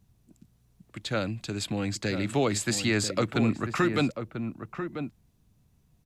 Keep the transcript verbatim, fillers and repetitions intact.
Return to this morning's Daily Voice. This year's open recruitment. Open recruitment.